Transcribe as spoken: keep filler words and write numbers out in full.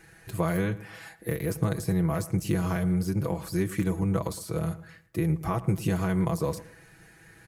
weil äh, erstmal ist in den meisten Tierheimen sind auch sehr viele Hunde aus äh, den Patentierheimen, also aus